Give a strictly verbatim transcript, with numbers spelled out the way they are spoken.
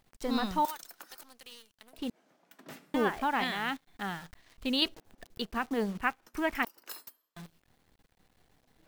จะมาโทษรัฐมนตรีอนุทินถูกเท่าไหร่นะอ่าทีนี้อีกพรรคหนึ่งพรรคเพื่อไทย